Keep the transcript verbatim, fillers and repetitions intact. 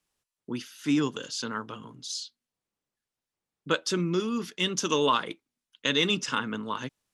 We feel this in our bones. But to move into the light at any time in life